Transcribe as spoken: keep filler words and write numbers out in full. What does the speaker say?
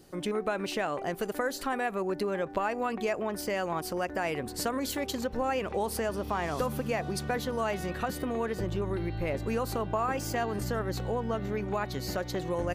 From Junior by Michelle, and for the first time ever, we're doing a buy one, get one sale on select items. Some restrictions apply and all sales are final. Don't forget, we specialize in custom orders and jewelry repairs. We also buy, sell, and service all luxury watches such as Rolex.